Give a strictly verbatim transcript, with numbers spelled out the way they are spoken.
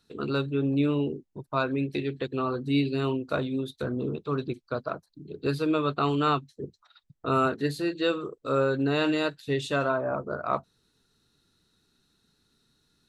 मतलब जो new farming के जो टेक्नोलॉजीज हैं उनका यूज करने में थोड़ी दिक्कत आती है। जैसे मैं बताऊं ना आपको, अ, जैसे जब नया नया थ्रेशर आया, अगर आप